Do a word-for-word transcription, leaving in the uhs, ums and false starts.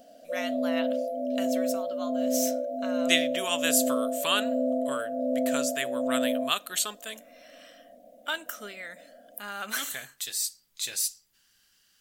rad lad as a result of all this. Um, Did he do all this for fun, or because they were running amok or something? Unclear. Um, okay, just just